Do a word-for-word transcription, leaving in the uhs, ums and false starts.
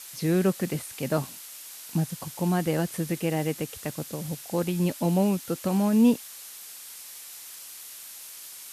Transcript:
じゅうろくですけど、まずここまでは続けられてきたことを誇りに思うとともに、